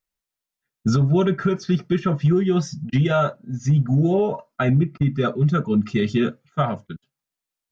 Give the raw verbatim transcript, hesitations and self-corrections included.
So wurde kürzlich Bischof Julius Gia Zhiguo, ein Mitglied der Untergrundkirche, verhaftet.